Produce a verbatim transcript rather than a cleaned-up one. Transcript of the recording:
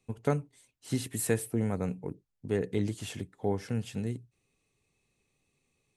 Noktan hiçbir ses duymadan o böyle elli kişilik koğuşun içinde